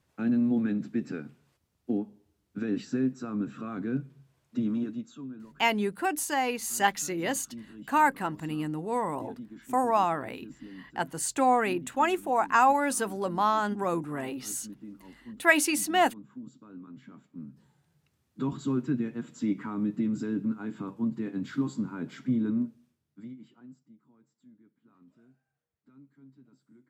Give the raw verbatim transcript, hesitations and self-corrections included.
Einen Moment bitte. Oh, welch seltsame Frage, die mir die Zunge lockt. And you could say sexiest car company in the world, Ferrari, at the storied twenty-four Hours of Le Mans road race. Tracy Smith. Doch sollte der F C K mit demselben Eifer und der Entschlossenheit spielen, wie ich einst die Kreuzzüge plante, dann könnte das Glück